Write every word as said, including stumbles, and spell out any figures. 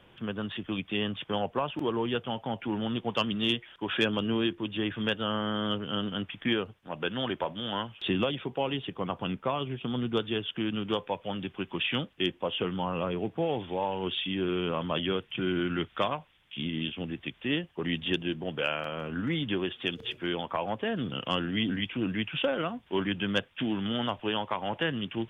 faut mettre une sécurité un petit peu en place, ou alors il attend quand tout le monde est contaminé, faut faire mano et pour dire il faut mettre un, un, un piqûre. Ah ben non, il n'est pas bon. Hein. C'est là il faut parler, c'est qu'on apprend une case, justement, nous doit dire est-ce que nous ne doit pas prendre des précautions, et pas seulement à l'aéroport, voir aussi euh, à Mayotte euh, le cas qu'ils ont détecté, pour lui dire de bon ben lui de rester un petit peu en quarantaine, hein, lui lui tout lui tout seul, hein, au lieu de mettre tout le monde après en quarantaine, il trouve